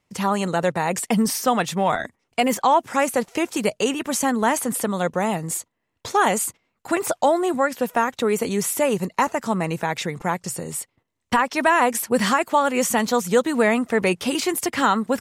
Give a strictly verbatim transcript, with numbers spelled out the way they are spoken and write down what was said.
Italian leather bags, and so much more. And is all priced at fifty to eighty percent less than similar brands. Plus, Quince only works with factories that use safe and ethical manufacturing practices. Pack your bags with high-quality essentials you'll be wearing for vacations to come with